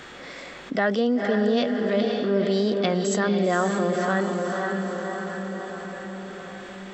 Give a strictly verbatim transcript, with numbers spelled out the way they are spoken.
Daging penyet, red ruby, and Sam Lau Hor Fun.